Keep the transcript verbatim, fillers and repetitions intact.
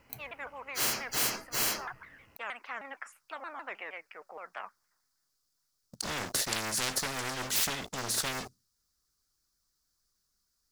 yeni bir horizon yapıyorsun. Yani kendini kısıtlamana da gerek yok orada. Evet, yani zaten öyle bir şey insan